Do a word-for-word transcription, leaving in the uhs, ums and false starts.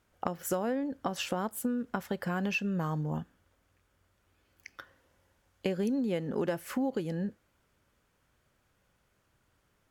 auf Säulen aus schwarzem afrikanischem Marmor. Erinien oder Furien